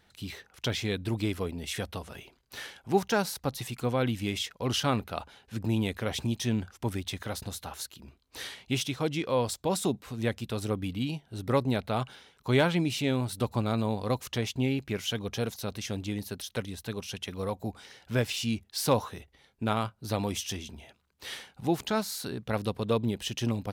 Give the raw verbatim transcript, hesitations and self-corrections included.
w czasie drugiej wojny światowej. Wówczas spacyfikowali wieś Olszanka w gminie Kraśniczyn w powiecie krasnostawskim. Jeśli chodzi o sposób, w jaki to zrobili, zbrodnia ta kojarzy mi się z dokonaną rok wcześniej, pierwszego czerwca tysiąc dziewięćset czterdziestego trzeciego roku we wsi Sochy na Zamojszczyźnie. Wówczas prawdopodobnie przyczyną